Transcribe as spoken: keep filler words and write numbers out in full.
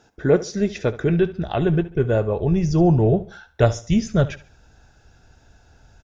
Plötzlich verkündeten alle Mitbewerber unisono, dass dies natürlich